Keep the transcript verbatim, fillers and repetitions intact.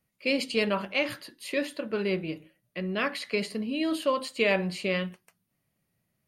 Kinst hjir noch echt tsjuster belibje en nachts kinst in hiel soad stjerren sjen.